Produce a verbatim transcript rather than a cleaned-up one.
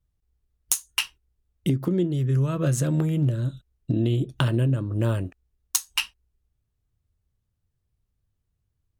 ikumi n'ibiri wabazamu ina ni ana na munaana.